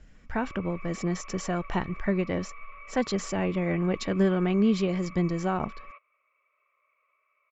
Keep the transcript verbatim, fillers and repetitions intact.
profitable business to sell patent purgatives, such as cider in which a little magnesia has been dissolved.